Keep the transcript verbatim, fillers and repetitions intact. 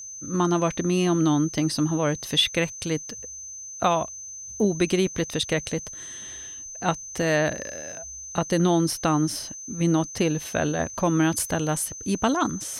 man har varit med om någonting som har varit förskräckligt, ja, obegripligt förskräckligt, att, eh, att det någonstans vid något tillfälle kommer att ställas i balans.